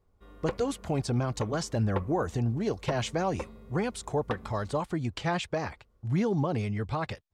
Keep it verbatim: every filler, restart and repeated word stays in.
But those points amount to less than their worth in real cash value. Ramps corporate cards offer you cash back, real money in your pocket.